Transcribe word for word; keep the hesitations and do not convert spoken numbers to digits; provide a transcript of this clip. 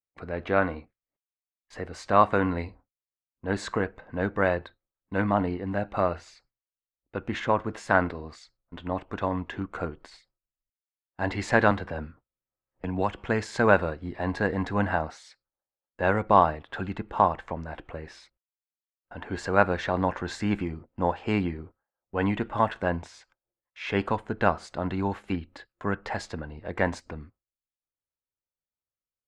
for their journey, save a staff only, no scrip, no bread, no money in their purse, but be shod with sandals, and not put on two coats. And he said unto them, In what place soever ye enter into an house, there abide till ye depart from that place. And whosoever shall not receive you, nor hear you, when you depart thence, shake off the dust under your feet for a testimony against them.